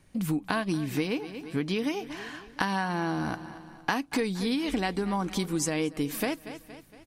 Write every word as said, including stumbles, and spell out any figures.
Vous arrivez, je dirais, à accueillir la demande qui vous a été faite